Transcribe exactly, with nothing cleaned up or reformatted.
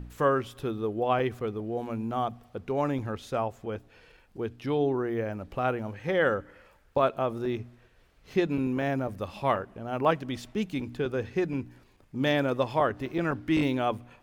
refers to the wife or the woman not adorning herself with, with jewelry and a plaiting of hair, but of the hidden man of the heart. And I'd like to be speaking to the hidden man of the heart, the inner being of,